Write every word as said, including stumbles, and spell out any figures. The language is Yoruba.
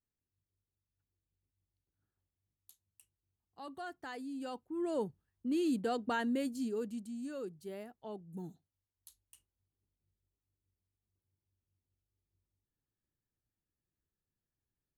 Ọgọ́ta yíyọ kúrò ní ìdọ́gba méjì odidi yóò jẹ́ ọgbọ̀n.